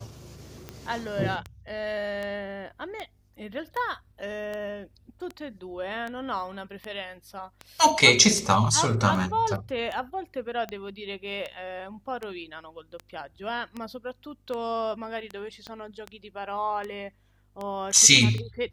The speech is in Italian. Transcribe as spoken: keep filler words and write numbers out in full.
Allora, eh, a me in realtà eh, tutte e due, eh, non ho una preferenza. A, Ok, ci sta, a- a assolutamente. volte, a volte però devo dire che eh, un po' rovinano col doppiaggio, eh, ma soprattutto magari dove ci sono giochi di parole o ci sono dei, Sì, fe-